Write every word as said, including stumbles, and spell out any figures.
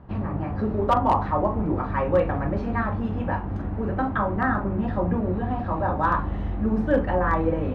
แค่นั้นไงคือกูต้องบอกเขาว่ากูอยู่กับใครเว้ยแต่มันไม่ใช่หน้าที่ที่แบบกูจะต้องเอาหน้ามึงให้เขาดูเพื่อให้เขาแบบว่ารู้สึกอะไรเลย